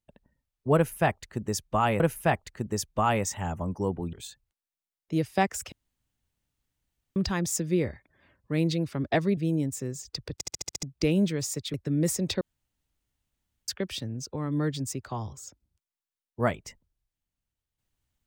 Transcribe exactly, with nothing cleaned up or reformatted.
What effect could this bias, what effect could this bias have on global users? The effects can be sometimes severe, ranging from every conveniences to, to dangerous situations like the misinterpretation of prescriptions or emergency calls. Right.